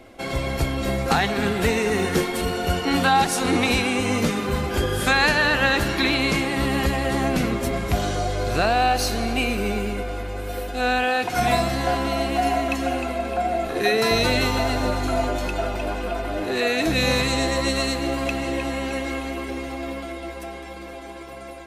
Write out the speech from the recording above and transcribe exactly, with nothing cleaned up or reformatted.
Ein Lied, das mir verklingt, das nie verklingt.